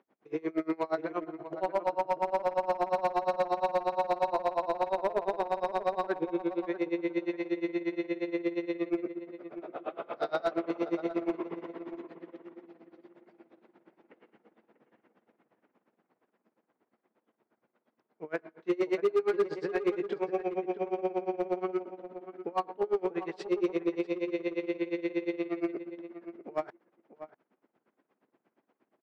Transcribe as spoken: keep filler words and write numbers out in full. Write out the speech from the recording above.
وعلى والتين والزيتون وطور سينين